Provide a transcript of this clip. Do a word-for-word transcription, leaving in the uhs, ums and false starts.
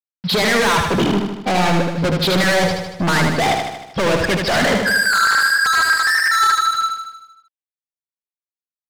generosity, and the generous mindset. So let's get started.